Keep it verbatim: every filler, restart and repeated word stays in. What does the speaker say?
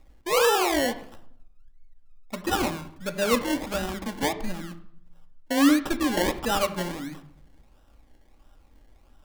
Again, the villagers ran to help him, only to be left out of them.